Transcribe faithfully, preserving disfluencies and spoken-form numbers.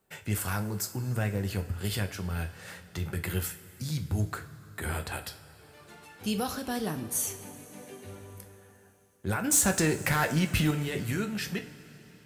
Wir fragen uns unweigerlich, ob Richard schon mal den Begriff E-Book gehört hat. Die Woche bei Lanz. Lanz hatte K I-Pionier Jürgen Schmidt